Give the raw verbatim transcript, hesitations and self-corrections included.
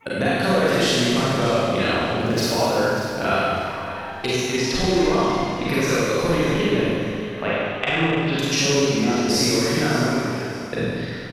that cohabitation you talk about, you know, with his father, uh, is is totally wrong. Because according to Newman, like, everyone just chose not to see or hear him.